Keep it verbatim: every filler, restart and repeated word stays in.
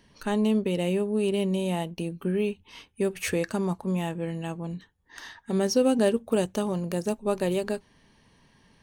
kandi embeera y'obwire neya diguri y'obucweka makumi abiri na buna. Amazooba garikurataho nigaza kuba gari aga